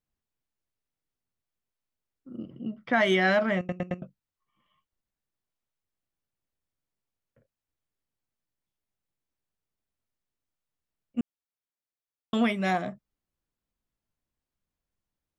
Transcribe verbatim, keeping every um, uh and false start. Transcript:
Mm, Caía de renta. No hay nada.